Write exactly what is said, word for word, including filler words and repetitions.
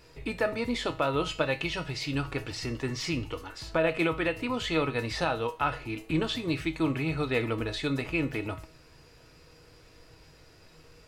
Y también hisopados para aquellos vecinos que presenten síntomas. Para que el operativo sea organizado, ágil y no signifique un riesgo de aglomeración de gente en los